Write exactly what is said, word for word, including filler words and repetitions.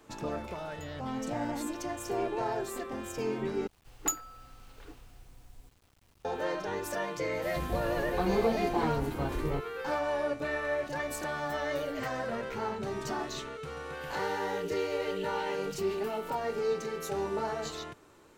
Pork by any test, any test it was supposed to be. Albert Einstein didn't work. Albert Einstein had a common touch, and in nineteen oh five he did so much.